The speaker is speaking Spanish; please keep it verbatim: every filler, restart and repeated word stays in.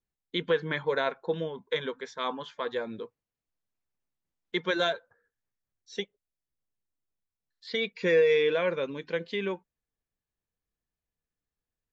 y pues mejorar como en lo que estábamos fallando. Y pues la, sí, sí, quedé la verdad muy tranquilo.